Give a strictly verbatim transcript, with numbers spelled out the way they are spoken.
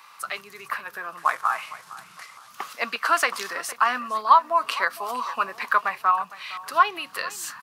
I need to be connected on Wi-Fi. And because I do this, I am a lot more careful when I pick up my phone. Do I need this?